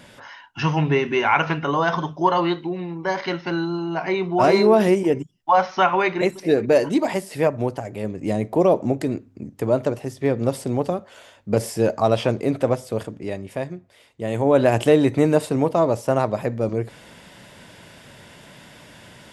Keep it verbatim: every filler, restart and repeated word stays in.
اشوفهم بي- بيعرف انت اللي هو ياخد الكوره ويقوم داخل في اللعيب وايه، ايوه هي دي. وسع واجري. بحس بقى دي بحس فيها بمتعة جامد، يعني الكرة ممكن تبقى انت بتحس فيها بنفس المتعة، بس علشان انت بس واخد يعني فاهم. يعني هو اللي هتلاقي الاتنين نفس المتعة، بس انا بحب امريكا